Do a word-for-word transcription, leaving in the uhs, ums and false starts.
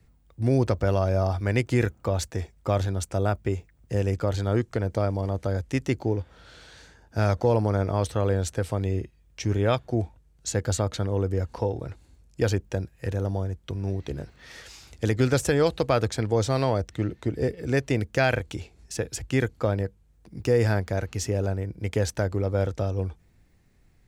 muuta pelaajaa meni kirkkaasti karsinasta läpi. Eli karsina ykkönen Thaimaan Ataja Titikul, ää, kolmonen Australian Stefani Chiriaku sekä Saksan Olivia Cohen ja sitten edellä mainittu Nuutinen. Eli kyllä tästä sen johtopäätöksen voi sanoa, että kyllä, kyllä Letin kärki, se, se kirkkain ja keihään kärki siellä, niin, niin kestää kyllä vertailun